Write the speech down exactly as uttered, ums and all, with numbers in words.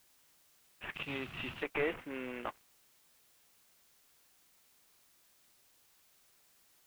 Es que si sé qué es, no.